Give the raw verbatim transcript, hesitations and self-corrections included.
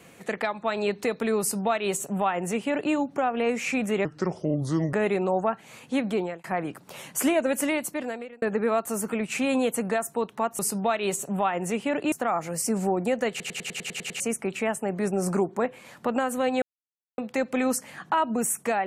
Директор компании Т плюс Борис Вайнзихер и управляющий директор холдинга Ренова Евгений Ольховик. Следователи теперь намерены добиваться заключения этих господ под Борис Вайнзихер и стражи. Сегодня дочь российской частной бизнес-группы под названием Т плюс обыскали